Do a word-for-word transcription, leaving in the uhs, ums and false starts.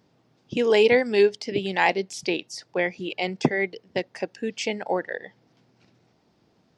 He later moved to the United States, where he entered the Capuchin Order.